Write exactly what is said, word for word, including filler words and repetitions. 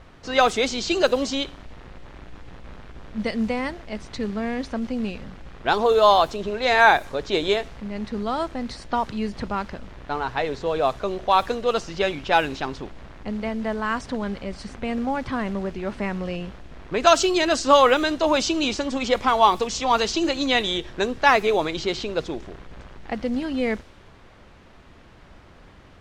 是要学习新的东西。Then, then it's to learn something new. 然后要进行恋爱和戒烟。And then to love and to stop use tobacco. 当然还有说要更花更多的时间与家人相处。And then the last one is to spend more time with your family. 每到新年的时候，人们都会心里生出一些盼望，都希望在新的一年里能带给我们一些新的祝福。At the new year,